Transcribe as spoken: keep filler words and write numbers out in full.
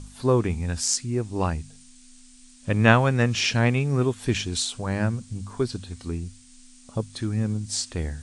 floating in a sea of light, and now and then shining little fishes swam inquisitively up to him and stared.